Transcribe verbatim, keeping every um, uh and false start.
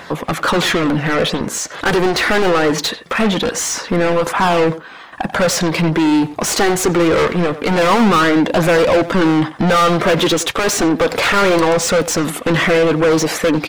of, of cultural inheritance and of internalized prejudice, you know, of how a person can be ostensibly, or, you know, in their own mind, a very open, non-prejudiced person, but carrying all sorts of inherited ways of thinking